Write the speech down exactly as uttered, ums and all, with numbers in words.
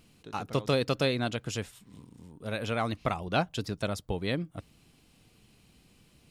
To a toto je, toto je ináč akože že reálne pravda, čo ti to teraz poviem. A